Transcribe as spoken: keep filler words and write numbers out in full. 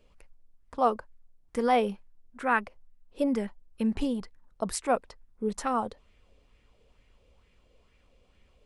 clog, delay, drag, hinder, impede, obstruct, retard.